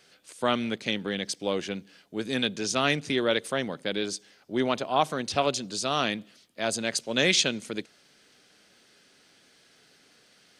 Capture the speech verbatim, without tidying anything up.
from the Cambrian explosion within a design theoretic framework. That is, we want to offer intelligent design as an explanation for the